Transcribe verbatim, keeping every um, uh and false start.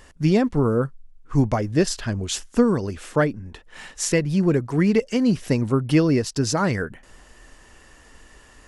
The emperor, who by this time was thoroughly frightened, said he would agree to anything Virgilius desired.